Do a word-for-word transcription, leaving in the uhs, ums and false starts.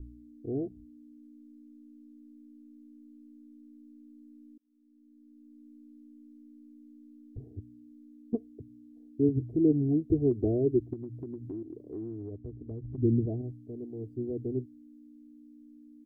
O Eu vi que ele é muito rodado, que ele, que ele, o, a parte básica dele vai arrastando a mão assim, vai dando